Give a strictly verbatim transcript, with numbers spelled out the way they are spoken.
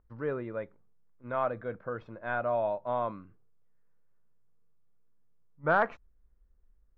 really, like, not a good person at all. Um, Max